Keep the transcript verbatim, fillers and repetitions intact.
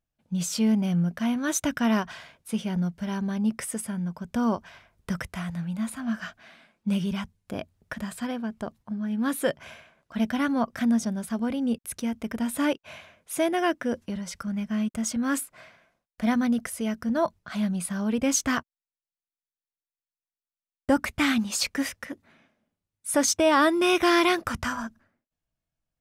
にしゅうねん迎えましたから、ぜひあのプラマニクスさんのことをドクターの皆様がねぎらってくださればと思います。これからも彼女のサボりに付き合ってください。末永くよろしくお願いいたします。プラマニクス役の早見沙織でした。ドクターに祝福、そして安寧があらんことを。